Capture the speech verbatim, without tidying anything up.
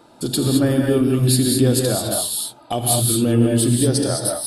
to the main building, you can see the guest house. Opposite the main building, you see the guest house.